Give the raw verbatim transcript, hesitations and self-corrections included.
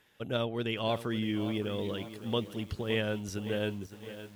But now where they offer you, you know, like monthly plans and then